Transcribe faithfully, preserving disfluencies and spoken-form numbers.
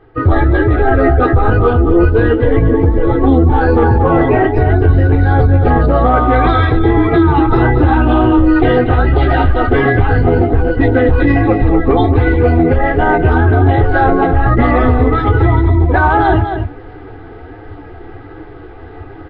Cuando el día escapando no se ve que se va a montar los cohetes. No llega ninguna marchado, que tanto ya está pensando. Si te digo conmigo, de la gana me está la gana.